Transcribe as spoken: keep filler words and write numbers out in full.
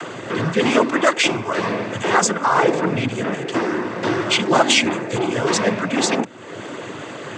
In video production work, it has an eye for media making. She loves shooting videos and producing